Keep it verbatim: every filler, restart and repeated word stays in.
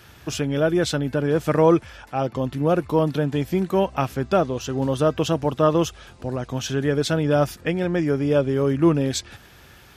en el área sanitaria de Ferrol, al continuar con treinta y cinco afectados, según los datos aportados por la Consejería de Sanidad en el mediodía de hoy lunes.